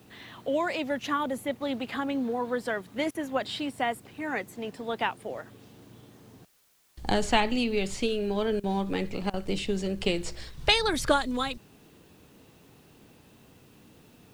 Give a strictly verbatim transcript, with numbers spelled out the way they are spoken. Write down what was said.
or if your child is simply becoming more reserved. This is what she says parents need to look out for. Uh, sadly, we are seeing more and more mental health issues in kids. Baylor Scott and White.